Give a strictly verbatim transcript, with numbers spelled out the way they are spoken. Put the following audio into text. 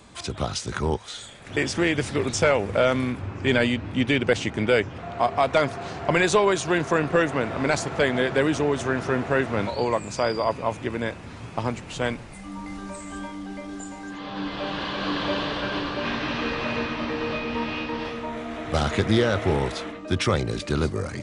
to pass the course? It's really difficult to tell. Um, you know, you, you do the best you can do. I, I don't. I mean, there's always room for improvement. I mean, that's the thing. There, there is always room for improvement. All I can say is that I've, I've given it one hundred percent. Back at the airport, the trainers deliberate.